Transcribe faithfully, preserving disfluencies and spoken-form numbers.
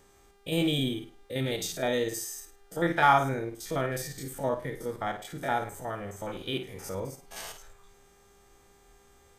any image that is three thousand two hundred sixty-four pixels by two thousand four hundred forty-eight pixels.